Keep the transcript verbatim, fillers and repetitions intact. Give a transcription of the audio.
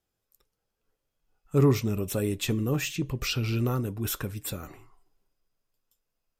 Różne rodzaje ciemności poprzerzynane błyskawicami.